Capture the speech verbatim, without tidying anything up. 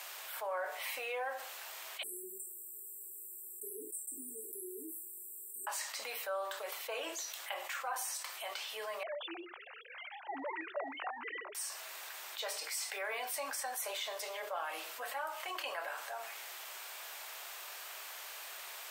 for fear, ask to be filled with faith and trust and healing energy. Just experiencing sensations in your body without thinking about them.